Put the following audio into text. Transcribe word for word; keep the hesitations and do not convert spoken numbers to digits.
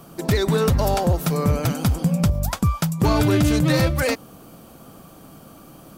They will offer. What will they bring?